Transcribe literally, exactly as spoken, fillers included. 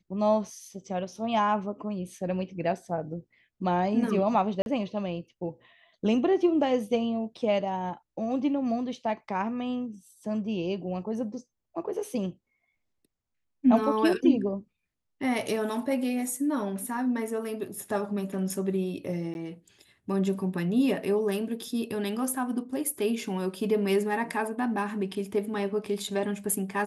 Nossa senhora, eu sonhava com isso, era muito engraçado. Mas eu Não. amava os desenhos também, tipo, lembra de um desenho que era Onde no Mundo está Carmen Sandiego, uma coisa do, uma coisa assim. É um Não, pouquinho eu, antigo. é, eu não peguei esse não, sabe? Mas eu lembro, você estava comentando sobre é, Bom Dia e Companhia, eu lembro que eu nem gostava do PlayStation, eu queria mesmo era a casa da Barbie, que ele teve uma época que eles tiveram, tipo assim,